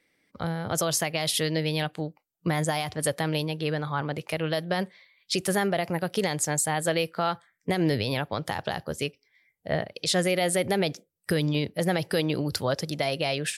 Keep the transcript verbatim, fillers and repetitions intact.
az ország első növényalapú menzáját vezetem lényegében a harmadik kerületben, és itt az embereknek a kilencven százaléka nem növényalapon táplálkozik. És azért ez egy, nem egy könnyű, ez nem egy könnyű út volt, hogy idáig eljuss,